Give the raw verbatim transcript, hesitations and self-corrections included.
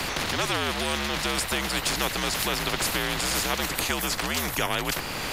Another one of those things which is not the most pleasant of experiences is having to kill this green guy with